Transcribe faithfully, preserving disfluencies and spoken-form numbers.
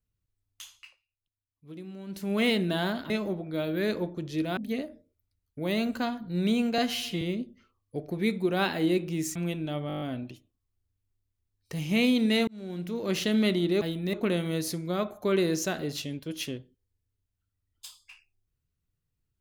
Buri muntu weena aine obugabe okugira bye wenka nigashi okubigura ayegiise hamwe n'abandi. Tihaine muntu oshemereire aine kuremesibwa kukoresa ekintu kye.